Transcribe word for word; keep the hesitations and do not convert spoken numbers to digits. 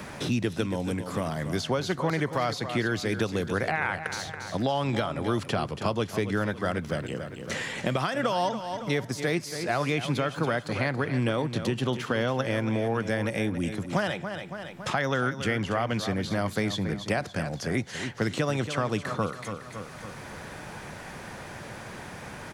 Heat of the moment crime. This was, according to prosecutors, a deliberate act. A long gun, a rooftop, a public figure in a crowded venue. And behind it all, if the state's allegations are correct, a handwritten note, a digital trail, and more than a week of planning. Tyler James Robinson is now facing the death penalty for the killing of Charlie Kirk.